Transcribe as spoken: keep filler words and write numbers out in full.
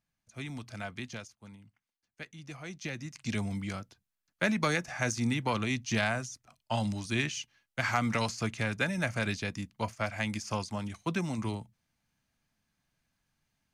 های متنوع جذب کنیم و ایده های جدید گیرمون بیاد. ولی باید هزینه بالای جذب، آموزش و همراستا کردن نفر جدید با فرهنگ سازمانی خودمون رو